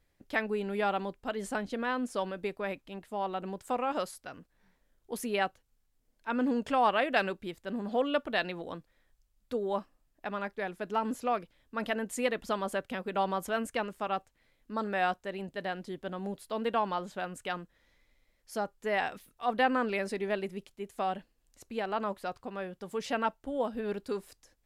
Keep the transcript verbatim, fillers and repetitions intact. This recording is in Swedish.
kan gå in och göra mot Paris Saint-Germain som B K Häcken kvalade mot förra hösten. Och se att ja, men hon klarar ju den uppgiften, hon håller på den nivån. Då är man aktuell för ett landslag. Man kan inte se det på samma sätt kanske i damallsvenskan för att man möter inte den typen av motstånd i damallsvenskan. Så att eh, av den anledningen så är det väldigt viktigt för spelarna också att komma ut och få känna på hur tufft